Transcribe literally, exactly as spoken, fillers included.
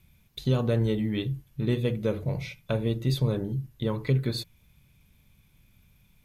Pierre-Daniel Huet, l'évêque d'Avranches, avait été son ami, et en quelque sorte